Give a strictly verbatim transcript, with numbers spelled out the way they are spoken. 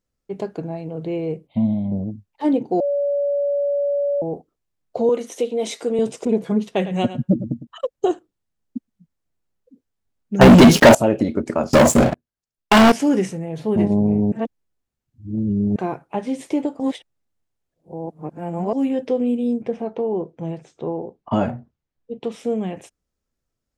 出たくないので、うん、何こう、効率的な仕組みを作るかみたいな。最適化されていくって感じなんですね。ああ、そうですね、そうですね。なんか味付けとかを、あの、醤油とみりんと砂糖のやつと、はい。と酢のやつ